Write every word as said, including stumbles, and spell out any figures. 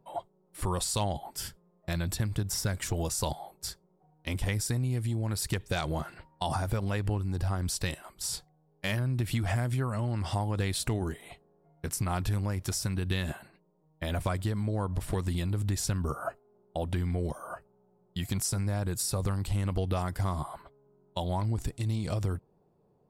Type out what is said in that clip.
for assault and attempted sexual assault. In case any of you want to skip that one, I'll have it labeled in the timestamps. And if you have your own holiday story, it's not too late to send it in. And if I get more before the end of December, I'll do more. You can send that at southern cannibal dot com, along with any other